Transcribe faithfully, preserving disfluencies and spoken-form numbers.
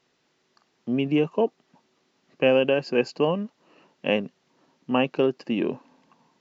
Mediacorp Paradise Restaurant and Michael Trio